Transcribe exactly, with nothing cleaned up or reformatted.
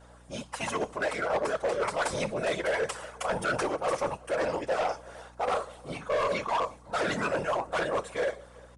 이 t제곱 분의 일을 하고 약간 얼마 이분의 일에 완전 제곱을 받아서 늑변의 놈이다. 아마 이거 이거 날리면은요, 날리면 어떻게